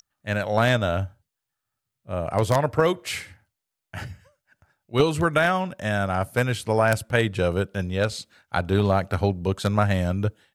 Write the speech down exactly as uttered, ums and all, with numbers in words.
in Atlanta, uh, I was on approach. Wheels were down, and I finished the last page of it. And yes, I do like to hold books in my hand